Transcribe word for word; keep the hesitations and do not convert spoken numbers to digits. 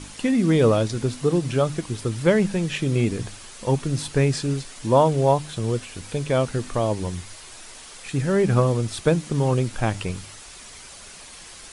Kitty realized that this little junket was the very thing she needed: open spaces, long walks in which to think out her problem. She hurried home and spent the morning packing.